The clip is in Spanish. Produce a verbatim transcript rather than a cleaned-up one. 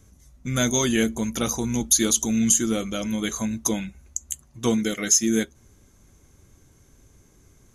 Nagoya contrajo nupcias con un ciudadano de Hong Kong, donde reside.